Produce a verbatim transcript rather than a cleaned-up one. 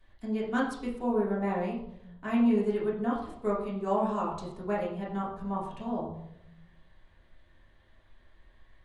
And yet months before we were married, I knew that it would not have broken your heart if the wedding had not come off at all.